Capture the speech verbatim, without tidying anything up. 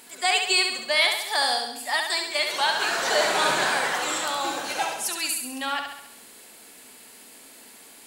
They give the best hugs. I think that's why people put him on earth, you know. You know, so he's not